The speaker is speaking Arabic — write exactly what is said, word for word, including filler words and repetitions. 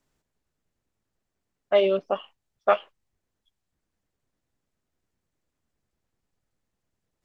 ايوه صح. صح.